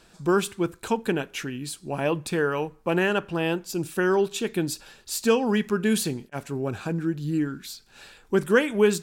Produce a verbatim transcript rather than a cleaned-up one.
burst with coconut trees, wild taro, banana plants, and feral chickens still reproducing after one hundred years. With great wisdom